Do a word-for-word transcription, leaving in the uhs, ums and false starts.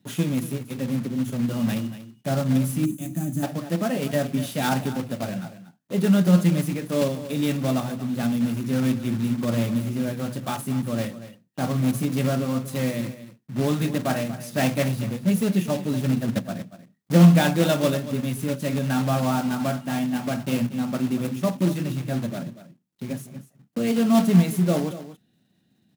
অবশ্যই মেসি, এটা কিন্তু কোনো সন্দেহ নাই। কারণ মেসি একা যা করতে পারে এটা বিশ্বে আর কেউ করতে পারে না। এজন্য তো হচ্ছে মেসিকে তো এলিয়েন বলা হয়। তুমি জানো মেসি যেভাবে ড্রিবলিং করে, মেসি যেভাবে হচ্ছে পাসিং করে, তারপর মেসি যেভাবে হচ্ছে গোল দিতে পারে স্ট্রাইকার হিসেবে, মেসি হচ্ছে সব পজিশনে খেলতে পারে। যেমন গার্দিওলা বলেন যে মেসি হচ্ছে একজন number one, number nine, number ten, number eleven, সব পজিশনে সে খেলতে পারে। ঠিক আছে, তো এই জন্য হচ্ছে মেসি তো অবশ্যই